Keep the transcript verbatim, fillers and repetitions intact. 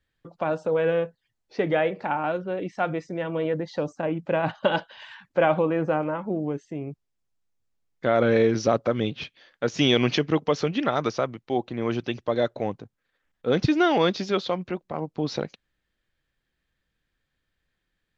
preocupação era chegar em casa e saber se minha mãe ia deixar eu sair pra, pra rolezar na rua, assim. Cara, é exatamente. Assim, eu não tinha preocupação de nada, sabe? Pô, que nem hoje eu tenho que pagar a conta. Antes não, antes eu só me preocupava, pô, será que